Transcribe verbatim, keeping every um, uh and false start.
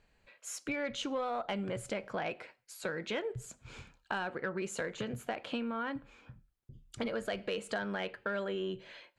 spiritual and mystic like surgence, uh, or resurgence that came on. And it was like based on like early